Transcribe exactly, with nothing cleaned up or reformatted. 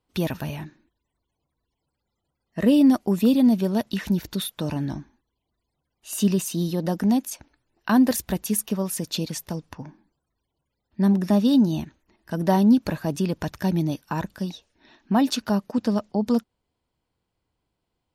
Первая. Рейна уверенно вела их не в ту сторону. Силясь ее догнать, Андерс протискивался через толпу. На мгновение, когда они проходили под каменной аркой, мальчика окутало облако